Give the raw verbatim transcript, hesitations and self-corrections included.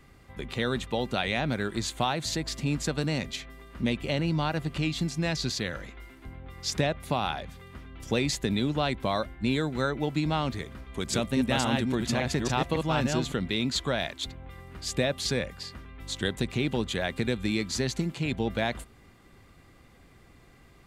The carriage bolt diameter is five sixteenths of an inch. Make any modifications necessary. Step five. Place the new light bar near where it will be mounted. Put something down to protect the top of lenses from being scratched. Step six. Strip the cable jacket of the existing cable back